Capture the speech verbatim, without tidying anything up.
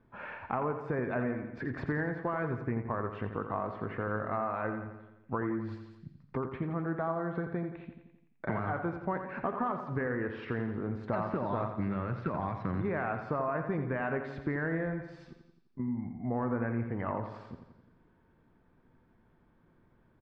I would say, I mean, experience-wise, it's being part of String for a Cause for sure. Uh, I've raised thirteen hundred dollars, I think, wow. at this point, across various streams and stuff. That's still so, awesome, though. That's still awesome. Yeah, so I think that experience, more than anything else,